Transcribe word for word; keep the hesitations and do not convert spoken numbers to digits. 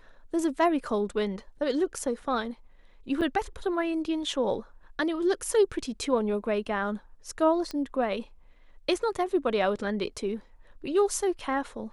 There's a very cold wind, though it looks so fine. You had better put on my Indian shawl, and it would look so pretty too on your grey gown, scarlet and grey. It's not everybody I would lend it to, but you're so careful.